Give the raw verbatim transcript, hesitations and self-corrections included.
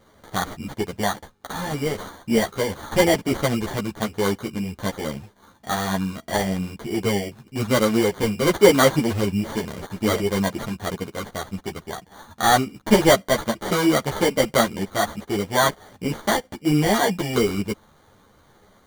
Southeast of the block. Ah, yes, yeah, so ten X is some of the heavy punk door equipment in coupling. Um, and it'll, it's not a real thing, but it's good. Most people have used it, it's the idea they might become part of it that goes fast instead of light. Um, turns out that's not true. Like I said, they don't move fast instead of light. In fact, now I believe